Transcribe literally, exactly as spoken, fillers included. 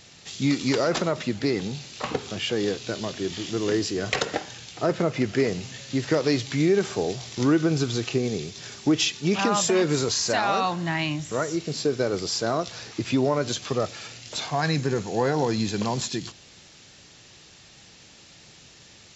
You, you open up your bin. I'll show you, that might be a little easier. Open up your bin. You've got these beautiful ribbons of zucchini, which you can oh, serve as a salad. So nice. Right? You can serve that as a salad. If you want to just put a tiny bit of oil or use a non-stick